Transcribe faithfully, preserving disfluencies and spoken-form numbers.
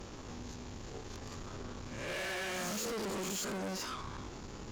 Что ты хочешь сказать?